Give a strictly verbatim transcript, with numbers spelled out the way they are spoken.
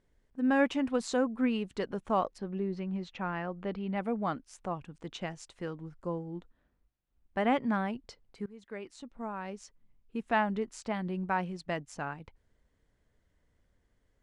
The merchant was so grieved at the thoughts of losing his child that he never once thought of the chest filled with gold. But at night, to his great surprise, he found it standing by his bedside.